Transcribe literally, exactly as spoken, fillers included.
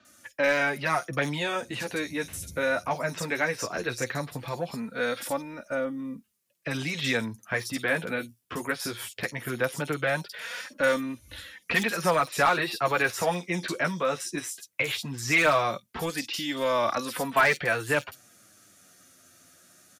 Äh, ja, bei mir, ich hatte jetzt äh, auch einen Song, der gar nicht so alt ist, der kam vor ein paar Wochen äh, von ähm, Allegiant heißt die Band, eine Progressive Technical Death Metal Band. Ähm, klingt jetzt erstmal martialisch, aber der Song Into Embers ist echt ein sehr positiver, also vom Vibe her, sehr